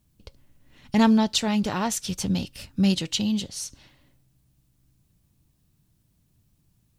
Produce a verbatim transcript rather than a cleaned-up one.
And I'm not trying to ask you to make major changes.